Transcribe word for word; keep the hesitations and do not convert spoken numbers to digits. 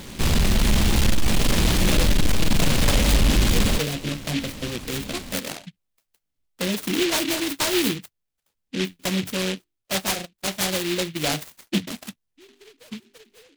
Pero sí, la vida del país. Me gusta mucho pasar, pasar los días.